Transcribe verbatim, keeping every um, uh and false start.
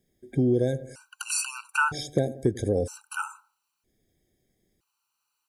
Petrovka.